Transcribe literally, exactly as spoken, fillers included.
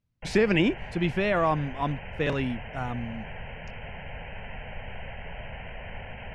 seventy. To be fair, I'm I'm fairly um,